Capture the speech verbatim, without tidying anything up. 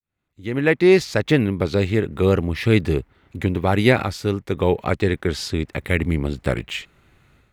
ییٚمہِ لٹہِ سچن بظٲہِر غٲر مُشٲہِدٕ گِیُنٛد واریاہ اصٕل تہٕ گوٚو اترِکس سۭتۍ اکیڈمی منٛز درج۔